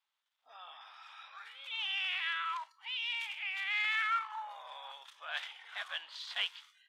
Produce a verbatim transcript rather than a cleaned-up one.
Oh, for heaven's sake,